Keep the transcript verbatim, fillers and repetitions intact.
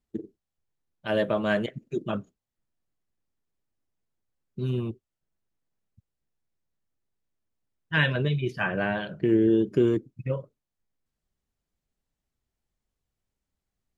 อะไรประมาณเนี้ยคือความอืม ใช่มันไม่มีสาระคือคือ